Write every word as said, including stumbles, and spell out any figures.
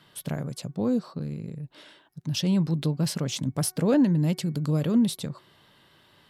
устраивать обоих, и отношения будут долгосрочными, построенными на этих договоренностях.